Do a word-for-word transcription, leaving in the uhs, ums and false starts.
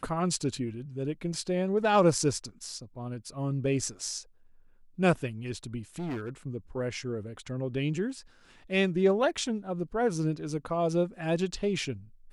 constituted that it can stand without assistance upon its own basis. Nothing is to be feared from the pressure of external dangers, and the election of the president is a cause of agitation